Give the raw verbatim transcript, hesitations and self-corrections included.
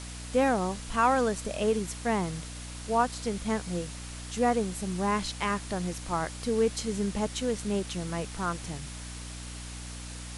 Daryl, powerless to aid his friend, watched intently, dreading some rash act on his part to which his impetuous nature might prompt him.